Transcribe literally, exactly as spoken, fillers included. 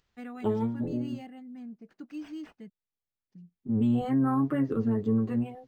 Pero bueno, ese fue mi día realmente. ¿Tú qué hiciste? Bien, no, pues, o sea, yo no tenía